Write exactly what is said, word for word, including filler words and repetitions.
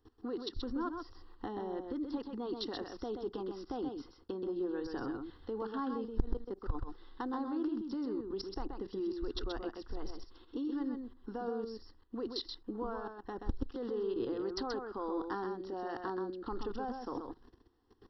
which was not, uh, didn't take the nature of state against state in the Eurozone. They were highly political, and I really do respect the views which were expressed, even those which were uh, particularly uh, rhetorical and, uh, and controversial.